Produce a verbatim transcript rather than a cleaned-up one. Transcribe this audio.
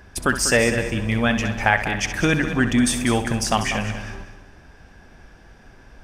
Experts say that the new engine package could reduce fuel consumption